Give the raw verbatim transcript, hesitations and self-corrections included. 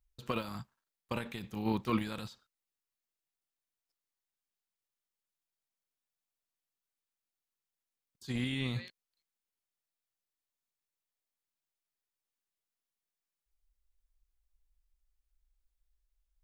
para, para que tú te olvidaras. Sí,